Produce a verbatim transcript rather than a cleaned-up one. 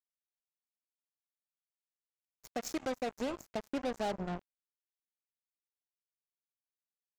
Спасибо за день, спасибо за одно.